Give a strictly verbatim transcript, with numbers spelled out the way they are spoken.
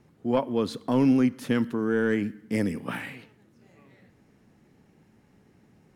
what was only temporary anyway.